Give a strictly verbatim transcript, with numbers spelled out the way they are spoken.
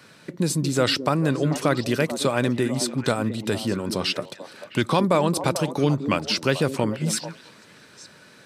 Ergebnissen dieser spannenden Umfrage direkt zu einem der E-Scooter-Anbieter hier in unserer Stadt. Willkommen bei uns Patrick Grundmann, Sprecher vom E-Scooter.